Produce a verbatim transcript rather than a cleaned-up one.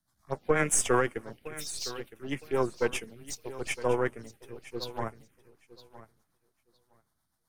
No plans to regiment. Three field regiments, of which no regiment was one.